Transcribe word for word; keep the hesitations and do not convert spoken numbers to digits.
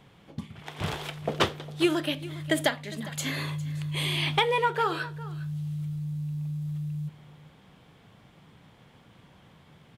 You look at you look this doctor's note. Doctor. And then I'll go.